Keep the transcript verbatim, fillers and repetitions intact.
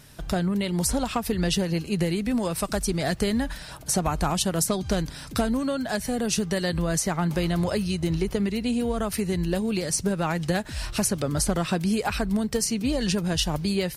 قانون المصالحة في المجال الإداري بموافقة مئتين وسبعة عشر صوتا. قانون أثار جدلا واسعا بين مؤيد لتمريره ورافض له لأسباب عدة حسب ما صرح به أحد منتسبي الجبهة الشعبية